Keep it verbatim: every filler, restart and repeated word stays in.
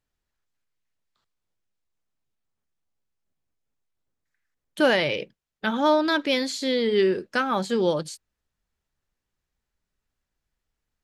对，然后那边是刚好是我